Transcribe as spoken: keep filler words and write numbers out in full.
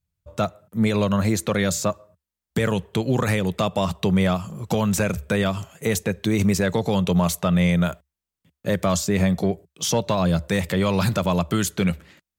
että milloin on historiassa peruttu urheilutapahtumia, konsertteja, estetty ihmisiä kokoontumasta, niin eipä ole siihen, kun sota-ajat ehkä jollain tavalla pystynyt